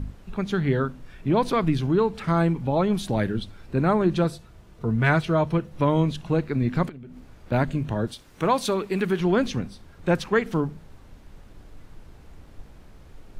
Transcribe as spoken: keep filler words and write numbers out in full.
sequencer here. You also have these real-time volume sliders that not only adjust for master output, phones, click, and the accompaniment backing parts, but also individual instruments. That's great for